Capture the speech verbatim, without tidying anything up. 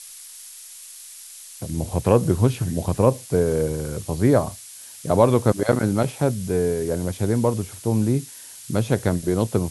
المخاطرات بيخش في مخاطرات آه، فظيعة. يعني برضو كان بيعمل مشهد، آه، يعني مشهدين برضو شفتهم ليه. مشهد كان بينط من